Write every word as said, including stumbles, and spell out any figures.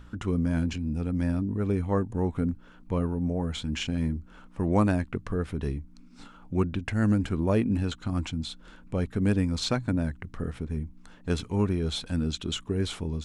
to imagine that a man really heartbroken by remorse and shame for one act of perfidy would determine to lighten his conscience by committing a second act of perfidy, as odious and as disgraceful as